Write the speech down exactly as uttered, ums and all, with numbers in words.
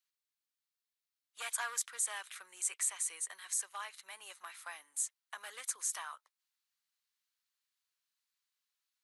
Yet I was preserved from these excesses and have survived many of my friends. Am a little stout.